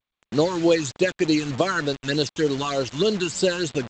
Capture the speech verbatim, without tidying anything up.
Norway's Deputy Environment Minister Lars Lunde says the